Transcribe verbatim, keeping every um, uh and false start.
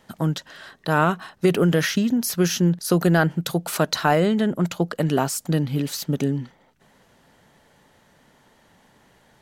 Und da wird unterschieden zwischen sogenannten druckverteilenden und druckentlastenden Hilfsmitteln.